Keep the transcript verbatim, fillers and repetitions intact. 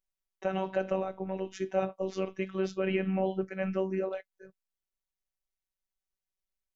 Tant al català com a l'occità, els articles varien molt depenent del dialecte.